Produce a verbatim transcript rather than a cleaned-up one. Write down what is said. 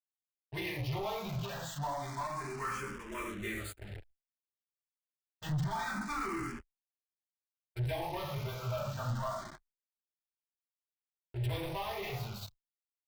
We enjoy the gifts while we love and worship the one who gave us them. Enjoy the food, but don't worship it without becoming drunk. Enjoy the finances,